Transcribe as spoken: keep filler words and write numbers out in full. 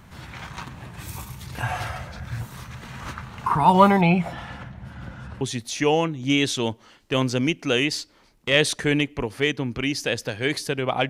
Crawl underneath. Position Jesu, der unser Mittler ist. Er ist König, Prophet und Priester, er ist der Höchste, der über all